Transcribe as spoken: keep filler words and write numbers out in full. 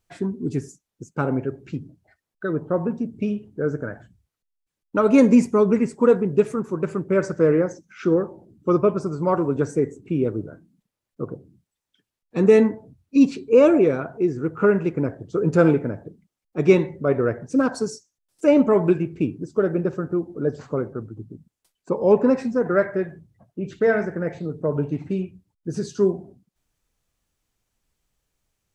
which is this parameter P. Okay, with probability P, there's a connection. Now, again, these probabilities could have been different for different pairs of areas. Sure. For the purpose of this model, we'll just say it's P everywhere. Okay. And then each area is recurrently connected, so internally connected. Again, by directed synapses, same probability P. This could have been different too, but let's just call it probability P. So all connections are directed. Each pair has a connection with probability P. This is true